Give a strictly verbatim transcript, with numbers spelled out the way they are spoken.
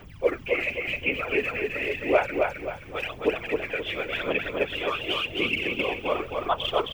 Porque es la vez de lugar, lugar, lugar. Bueno, buena atención, buena atención. Y por más